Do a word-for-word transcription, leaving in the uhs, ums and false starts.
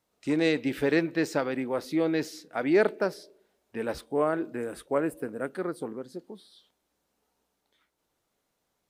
Tiene diferentes averiguaciones abiertas de las, cual, de las cuales tendrá que resolverse cosas.